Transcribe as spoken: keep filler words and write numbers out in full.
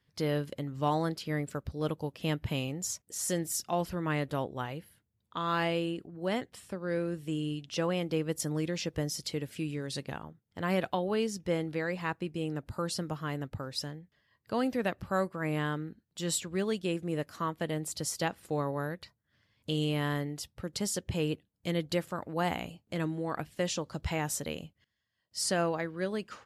and volunteering for political campaigns since all through my adult life. I went through the Joanne Davidson Leadership Institute a few years ago, and I had always been very happy being the person behind the person. Going through that program just really gave me the confidence to step forward and participate in a different way, in a more official capacity. So I really